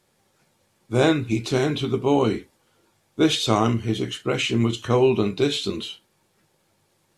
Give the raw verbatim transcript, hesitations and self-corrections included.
Then he turned to the boy; this time his expression was cold and distant.